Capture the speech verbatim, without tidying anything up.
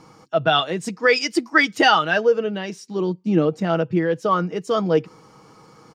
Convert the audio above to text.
about it's a great it's a great town. I live in a nice little, you know, town up here. It's on it's on Lake